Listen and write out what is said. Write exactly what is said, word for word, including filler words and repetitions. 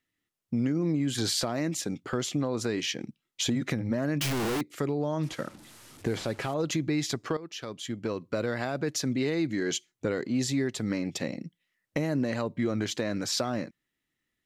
Noom uses science and personalization so you can manage your weight for the long term. Their psychology-based approach helps you build better habits and behaviors that are easier to maintain. And they help you understand the science.